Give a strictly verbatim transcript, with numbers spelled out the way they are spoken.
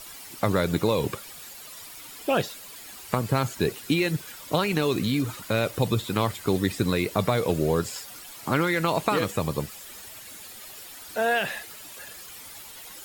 around the globe. Nice. Fantastic. Ian, I know that you uh, published an article recently about awards. I know you're not a fan yeah. of some of them. Uh,